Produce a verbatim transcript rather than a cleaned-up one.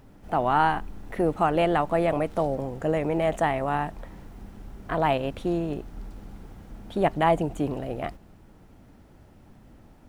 แต่ว่าคือพอเล่นเราก็ยังไม่ตรงก็เลยไม่แน่ใจว่าอะไรที่ที่อยากได้จริงๆอะไรเงี้ย